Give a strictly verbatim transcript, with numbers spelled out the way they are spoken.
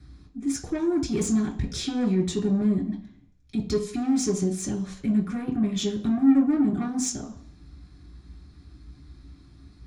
This quality is not peculiar to the men. It diffuses itself in a great measure among the women also.